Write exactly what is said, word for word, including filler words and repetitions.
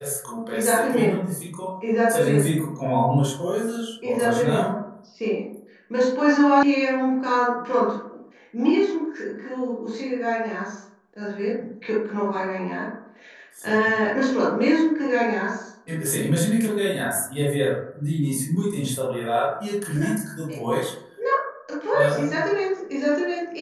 com P S D P notificou, ou seja, eu Exatamente, fico com algumas coisas, outras exatamente, não. sim. Mas depois eu acho que é um bocado, pronto, mesmo que, que o, o Chega ganhasse, estás a ver? Que, que não vai ganhar, Sim. ah, mas pronto, mesmo que ganhasse, E- Sim, imagina que ele ganhasse e haver de início muita instabilidade e acredito que depois, não, pois, ah, exatamente, exatamente.